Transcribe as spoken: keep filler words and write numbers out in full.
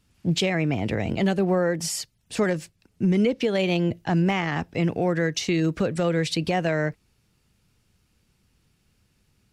gerrymandering. In other words, sort of manipulating a map in order to put voters together.